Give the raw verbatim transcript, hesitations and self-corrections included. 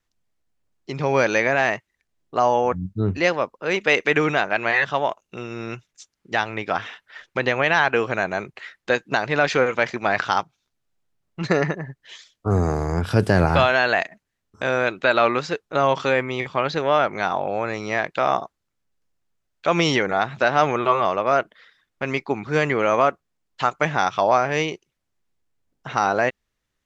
อินโทรเวิร์เลยก็ได้เราอืมเรียกแบบเอ้ยไปไปดูหนังกันไหมเขาบอกอืมยังดีกว่ามันยังไม่น่าดูขนาดนั้นแต่หนังที่เราชวนไปคือ Minecraft อ๋อเข้าใจละก็นั่นแหละเออแต่เรารู้สึกเราเคยมีความรู้สึกว่าแบบเหงาอะไรเงี้ยก็ก็มีอยู่นะแต่ถ้าหมดเราเหงาเราก็มันมีกลุ่มเพื่อนอยู่เราก็ทักไปหาเขาว่าเฮ้ยหาอะไร